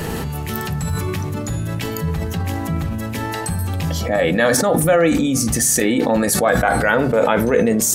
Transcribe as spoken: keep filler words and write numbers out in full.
Okay, now it's not very easy to see on this white background, but I've written in